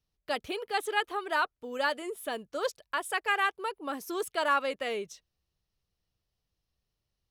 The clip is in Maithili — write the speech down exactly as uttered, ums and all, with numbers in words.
कठिन कसरत हमरा पूरा दिन संतुष्ट आ सकारात्मक महसूस कराबैत अछि।